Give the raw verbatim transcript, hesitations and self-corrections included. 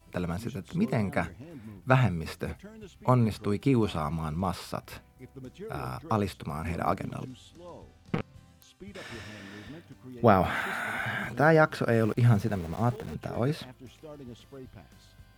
ihmettelemään sitä, että mitenkä vähemmistö onnistui kiusaamaan massat ää, alistumaan heidän agendalle. Wow. Tämä jakso ei ollut ihan sitä, mitä mä ajattelin, että tämä olisi.